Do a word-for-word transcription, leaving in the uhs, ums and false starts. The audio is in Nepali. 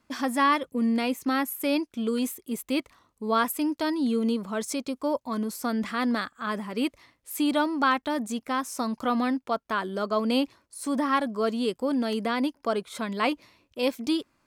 दुई हजार उन्नाइसमा सेन्ट लुइसस्थित वासिङ्टन युनिभर्सिटीको अनुसन्धानमा आधारित सिरमबाट जिका सङ्क्रमण पत्ता लगाउने सुधार गरिएको नैदानिक परीक्षणलाई एफडी